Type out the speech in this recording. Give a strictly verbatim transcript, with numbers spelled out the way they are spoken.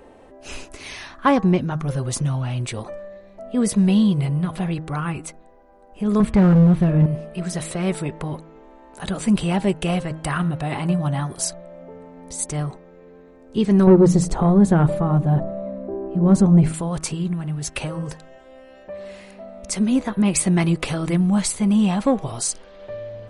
I admit my brother was no angel. He was mean and not very bright. He loved our mother and he was a favourite, but I don't think he ever gave a damn about anyone else. Still, even though he was as tall as our father, he was only fourteen when he was killed. To me, that makes the men who killed him worse than he ever was.